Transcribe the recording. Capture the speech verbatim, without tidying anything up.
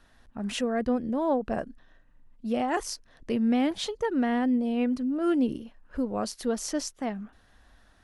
I'm sure I don't know, but yes, they mentioned a man named Mooney who was to assist them.